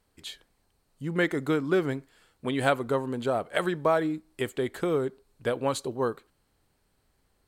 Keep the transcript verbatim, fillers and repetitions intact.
You make a good living when you have a government job. Everybody, if they could, that wants to work,